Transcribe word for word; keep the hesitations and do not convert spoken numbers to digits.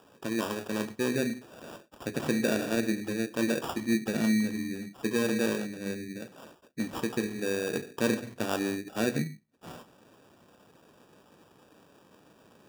طلع على ثلاثة جوجل فتبدأ هذه تبدأ تجد الآن التجارب الست الترك بتاع الهادم